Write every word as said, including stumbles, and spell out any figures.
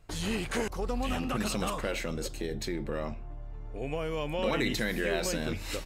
Damn, putting so much pressure on this kid too, bro. No wonder you turned your ass in.